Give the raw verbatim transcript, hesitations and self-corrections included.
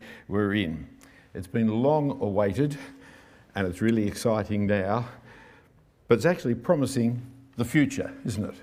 we're in. It's been long awaited and it's really exciting now, but it's actually promising the future, isn't it?